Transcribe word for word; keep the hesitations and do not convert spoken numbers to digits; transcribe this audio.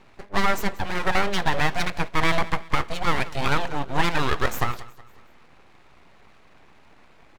No va a ser como dueño, también tienes que estar a la expectativa de que algo bueno debe pasar.